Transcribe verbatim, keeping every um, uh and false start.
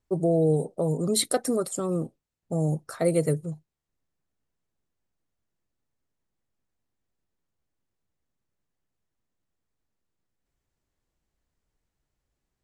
뭐, 어, 음식 같은 것도 좀, 어, 가리게 되고.